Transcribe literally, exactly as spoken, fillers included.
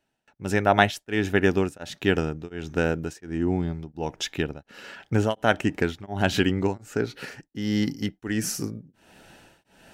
mas ainda há mais três vereadores à esquerda, dois da, da C D U e um do Bloco de Esquerda. Nas autárquicas não há geringonças e, e por isso